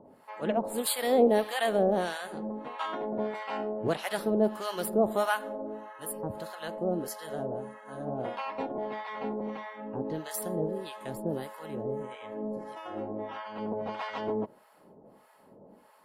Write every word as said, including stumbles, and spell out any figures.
والعقز الشرينا بقربا ورحد خبلكم مسكو خبا مسحف تخبلكم مسدغبا عدم بستنبي كاسنا ما يكوني